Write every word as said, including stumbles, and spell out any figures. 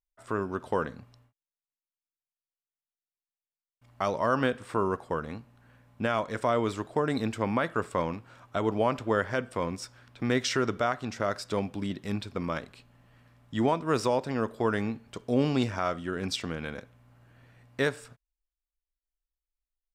for recording. I'll arm it for recording. Now, if I was recording into a microphone, I would want to wear headphones to make sure the backing tracks don't bleed into the mic. You want the resulting recording to only have your instrument in it. If